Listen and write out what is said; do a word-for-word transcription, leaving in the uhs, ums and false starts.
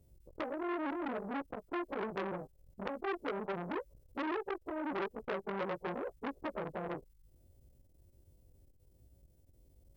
తెలంగాణలో మధ్య తక్కువ చేయకుండా బజార్ చేయడానికి ఉన్నత స్థాయి వేసి కూడా ఇష్టపడతారు.